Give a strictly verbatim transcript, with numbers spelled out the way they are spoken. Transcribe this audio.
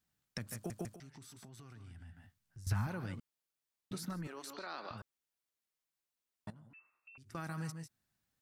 tak v okamihu spozornieme. Zároveň to s nami rozpráva. Vytvárame